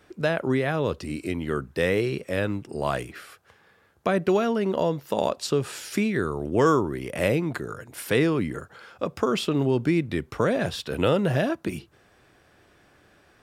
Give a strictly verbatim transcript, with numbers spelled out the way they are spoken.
that reality in your day and life. By dwelling on thoughts of fear, worry, anger, and failure, a person will be depressed and unhappy.